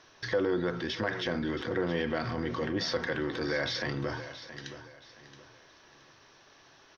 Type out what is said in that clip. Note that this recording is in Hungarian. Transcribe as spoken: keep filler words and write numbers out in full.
Fészkelődött és megcsendült örömében, amikor visszakerült az erszenybe.